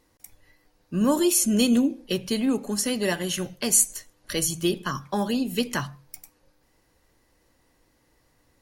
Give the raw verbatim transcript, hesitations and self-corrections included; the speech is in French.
Maurice Nénou est élu au conseil de la région Est, présidé par Henri Wetta.